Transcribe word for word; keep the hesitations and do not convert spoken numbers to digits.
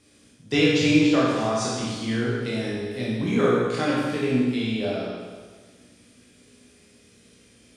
They've changed our philosophy here, and and we are kind of fitting a uh,